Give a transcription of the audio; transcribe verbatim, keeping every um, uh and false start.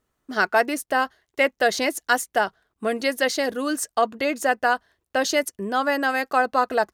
म्हाका दिसता तें तशेंच आसता म्हणजे जशें रुल्स अपडेट जाता तशेंच नवें नवें कळपाक लागता